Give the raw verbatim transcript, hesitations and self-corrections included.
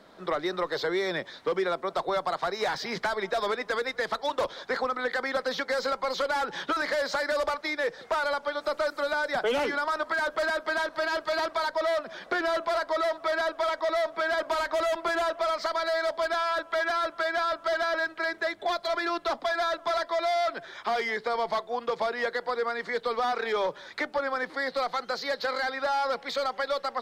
Aliendro que se viene, domina la pelota, juega para Farías, así está habilitado Benítez, Benítez, Facundo, deja un hombre en el camino, atención que hace la personal, lo deja desairado Martínez, para la pelota, está dentro del área, penal. Hay una mano, penal, penal, penal, penal, penal para Colón, penal para Colón, penal para Colón, penal para Colón, penal para Zabalero, penal, penal, penal, penal, en treinta y cuatro minutos, penal para Colón, ahí estaba Facundo Farías, que pone manifiesto el barrio, que pone manifiesto la fantasía hecha realidad, pisó la pelota,